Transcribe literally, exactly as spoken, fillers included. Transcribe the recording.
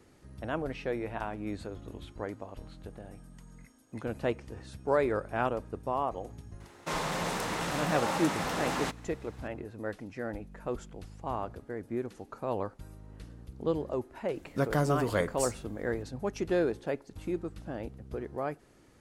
And I'm going to show you how I use those little spray bottles today. I'm going to take the sprayer out of the bottle. And I have a tube of paint. This particular paint is American Journey Coastal Fog, a very beautiful color. A little opaque, La so Casa nice to color some areas. And what you do is take the tube of paint and put it right